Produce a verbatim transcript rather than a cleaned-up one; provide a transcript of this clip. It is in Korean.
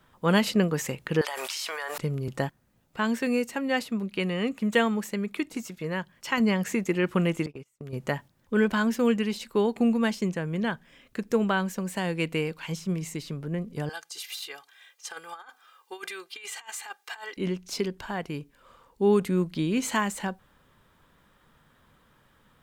원하시는 곳에 글을 남기시면 됩니다. 방송에 참여하신 분께는 김장원 목사님의 큐티집이나 찬양 씨디를 보내드리겠습니다. 오늘 방송을 들으시고 궁금하신 점이나 극동방송 사역에 대해 관심이 있으신 분은 연락 주십시오. 전화 오육이 사사팔 일칠팔이 오육이 사사